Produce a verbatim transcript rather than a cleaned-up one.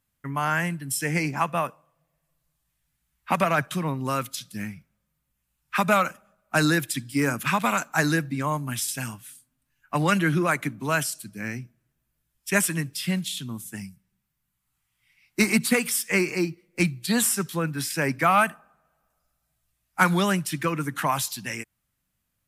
your mind and say, hey, how about, how about I put on love today? How about I live to give? How about I live beyond myself? I wonder who I could bless today. See, that's an intentional thing. It, it takes a, a, a discipline to say, God, I'm willing to go to the cross today.